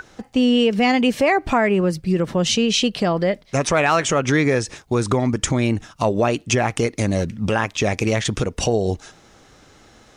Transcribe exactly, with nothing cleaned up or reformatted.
The Vanity Fair party was beautiful. She she killed it. That's right. Alex Rodriguez was going between a white jacket and a black jacket. He actually put a pole